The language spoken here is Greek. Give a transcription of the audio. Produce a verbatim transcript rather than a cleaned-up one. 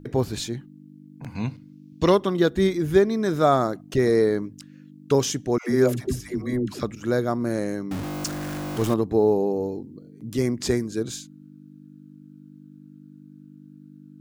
υπόθεση. Mm-hmm. Πρώτον, γιατί δεν είναι δα και τόσοι πολλοί αυτή τη στιγμή που θα τους λέγαμε, πώς να το πω, game changers.